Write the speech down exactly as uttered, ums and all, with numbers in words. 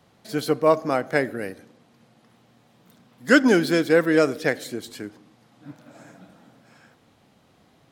This is above my pay grade. Good news is every other text is too.